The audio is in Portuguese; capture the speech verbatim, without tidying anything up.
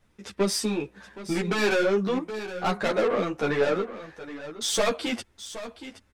tipo assim, liberando a cada run, tá ligado? Só que, só que